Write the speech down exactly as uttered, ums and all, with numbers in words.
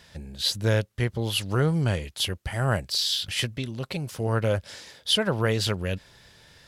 that people's roommates or parents should be looking for to sort of raise a red